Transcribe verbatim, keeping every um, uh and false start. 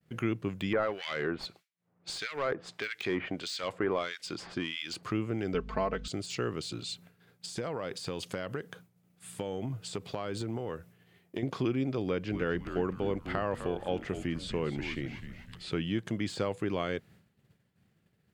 A group of DIYers. Sailrite's dedication to self-reliance at sea is proven in their products and services. Sailrite sells fabric, foam, supplies, and more, including the legendary portable and powerful ultra-feed sewing machine, so you can be self-reliant